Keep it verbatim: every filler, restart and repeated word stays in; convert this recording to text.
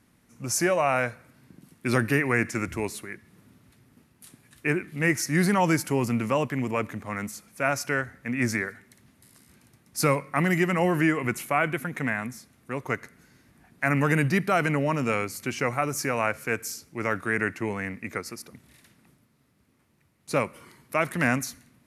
The C L I is our gateway to the tools suite. It makes using all these tools and developing with web components faster and easier. So I'm going to give an overview of its five different commands real quick. And we're going to deep dive into one of those to show how the C L I fits with our greater tooling ecosystem. So five commands.